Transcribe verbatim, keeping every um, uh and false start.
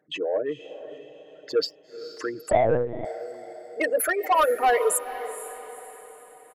joy, just free falling. Yeah, the free falling part is